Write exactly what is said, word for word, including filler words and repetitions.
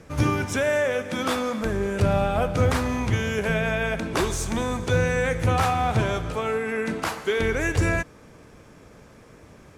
तुझे दिल मेरा दंग है, हुस्न देखा है पर तेरे